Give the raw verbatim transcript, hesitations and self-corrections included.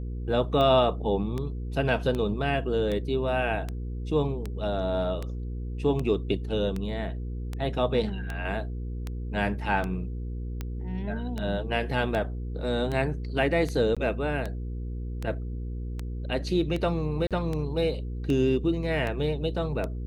แล้วก็ผมสนับสนุนมากเลยที่ว่าช่วงเอ่อช่วงหยุดปิดเทอมเนี้ยให้เขาไปหาอืมงานทอืำเอ่อมงานทำแบบเอ่องานรายได้เสริมแบบว่าแบบอาชีพไม่ต้องไม่ต้องไม่คือพูดง่ายๆไม่ไม่ต้องแบบ